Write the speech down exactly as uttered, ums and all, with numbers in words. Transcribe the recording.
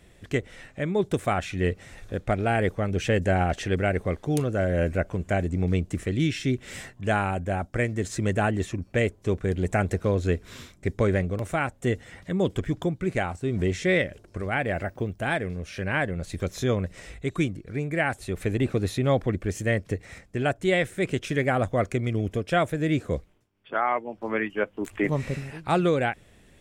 Perché è molto facile eh, parlare quando c'è da celebrare qualcuno, da raccontare di momenti felici, da, da prendersi medaglie sul petto per le tante cose che poi vengono fatte. È molto più complicato invece provare a raccontare uno scenario, una situazione. E quindi ringrazio Federico De Sinopoli, presidente dell'A T F, che ci regala qualche minuto. Ciao Federico. Ciao, buon pomeriggio a tutti. Buon pomeriggio. Allora,